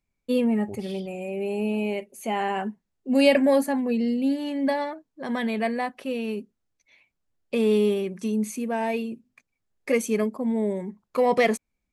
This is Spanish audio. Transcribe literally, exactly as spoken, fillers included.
Y me la Ush. terminé de ver, o sea, muy hermosa, muy linda, la manera en la que eh, Jinx y Bai crecieron como, como personas.